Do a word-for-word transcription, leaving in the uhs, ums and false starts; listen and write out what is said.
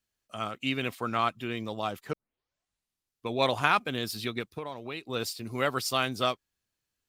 uh, even if we're not doing the live coaching. But what'll happen is, is you'll get put on a wait list, and whoever signs up